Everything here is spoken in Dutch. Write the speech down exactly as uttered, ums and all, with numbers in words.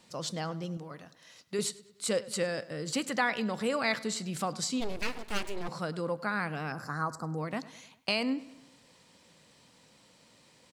Het al snel een ding worden. Dus ze, ze uh, zitten daarin nog heel erg tussen die fantasie en de werkelijkheid die nog uh, door elkaar uh, gehaald kan worden. En